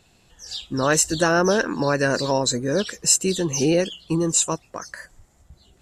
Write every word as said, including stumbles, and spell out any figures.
Neist de dame mei de rôze jurk stiet in hear yn in swart pak.